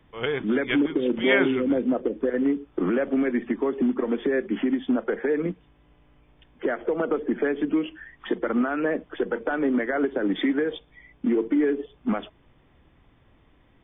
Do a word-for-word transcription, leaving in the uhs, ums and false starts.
Έτσι, βλέπουμε το εμπόριο μας να πεθαίνει, βλέπουμε δυστυχώς τη μικρομεσαία επιχείρηση να πεθαίνει και αυτόματα στη θέση τους ξεπερνάνε, ξεπερτάνε οι μεγάλες αλυσίδες οι οποίες μας